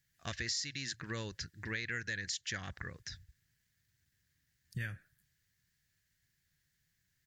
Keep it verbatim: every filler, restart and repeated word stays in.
of a city's growth greater than its job growth. Yeah.